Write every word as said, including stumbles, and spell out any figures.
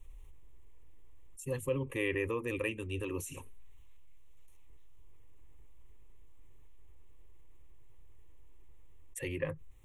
Sí, fue algo que heredó del Reino Unido, algo así. Seguirá.